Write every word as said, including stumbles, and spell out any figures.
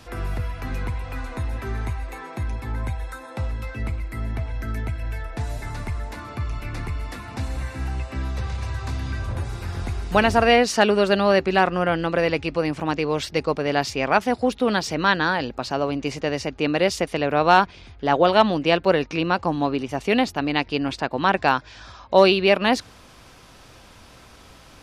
Buenas tardes, saludos de nuevo de Pilar Nuero en nombre del equipo de informativos de COPE de la Sierra. Hace justo una semana, el pasado veintisiete de septiembre, se celebraba la Huelga Mundial por el Clima con movilizaciones también aquí en nuestra comarca. Hoy viernes